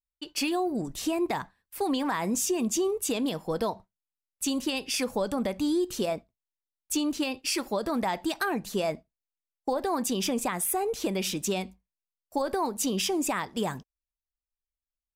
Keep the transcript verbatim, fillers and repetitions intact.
只有五天的富民丸现金减免活动。今天是活动的第一天，今天是活动的第二天，活动仅剩下三天的时间，活动仅剩下两